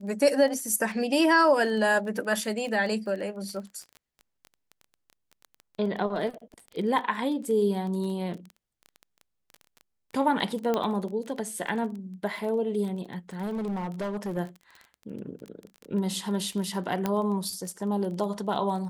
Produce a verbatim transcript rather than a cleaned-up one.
بتقدري تستحمليها ولا بتبقى شديدة عليكي ولا ايه بالظبط؟ الأوقات لا عادي يعني. طبعا أكيد ببقى مضغوطة، بس أنا بحاول يعني أتعامل مع الضغط ده. م- مش مش مش هبقى اللي هو مستسلمة للضغط بقى